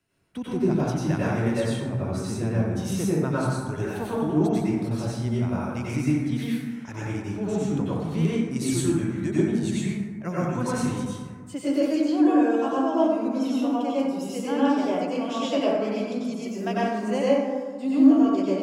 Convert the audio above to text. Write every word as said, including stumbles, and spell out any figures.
Tout est parti de la révélation par le Sénat le dix-sept mars de la forte hausse des contrats signés par l'exécutif avec des consultants privés, et ce depuis deux mille dix-huit. Alors, à quoi ça s'est-il? C'est effectivement le rapport d'une commission d'enquête du Sénat qui a déclenché la polémique qui se magnétisait d'une